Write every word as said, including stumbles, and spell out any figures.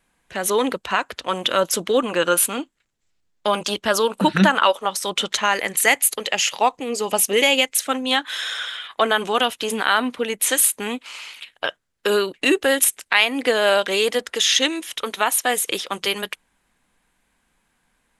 Person gepackt und äh, zu Boden gerissen. Und die Person guckt Mhm. dann auch noch so total entsetzt und erschrocken, so, was will der jetzt von mir? Und dann wurde auf diesen armen Polizisten äh, äh, übelst eingeredet, geschimpft und was weiß ich und den mit